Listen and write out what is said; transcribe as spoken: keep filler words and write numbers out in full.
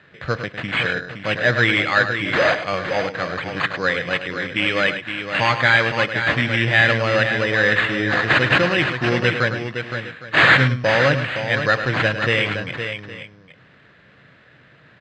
perfect t-shirt. Like every art piece of all the covers was just great. Like it would be like Hawkeye with like the T V head on one of like the later issues. It's like so many cool different symbolic and representing